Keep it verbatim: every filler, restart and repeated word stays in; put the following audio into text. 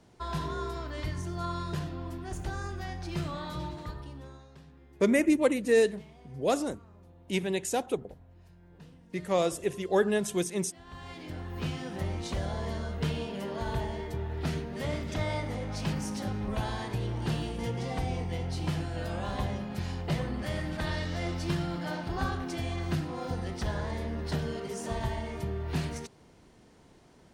But maybe what he did wasn't even acceptable, because if the ordinance was inst-